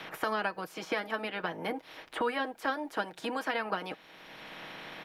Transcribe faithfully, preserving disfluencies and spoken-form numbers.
작성하라고 지시한 혐의를 받는 조현천 전 기무사령관이